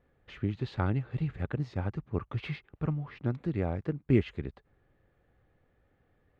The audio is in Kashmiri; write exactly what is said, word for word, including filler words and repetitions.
تشویش تہٕ سانہِ حریف ہٮ۪کن زیادٕ پُرکشش پرموشنن تہٕ رعایتن پیش کٔرتھ۔